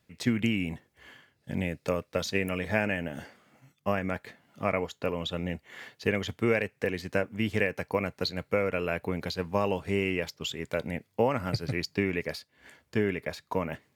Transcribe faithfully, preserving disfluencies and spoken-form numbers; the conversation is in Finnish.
two D:in, niin tota, siinä oli hänen iMac-arvostelunsa, niin siinä kun se pyöritteli sitä vihreätä konetta siinä pöydällä ja kuinka se valo heijastui siitä, niin onhan se siis tyylikäs, tyylikäs kone.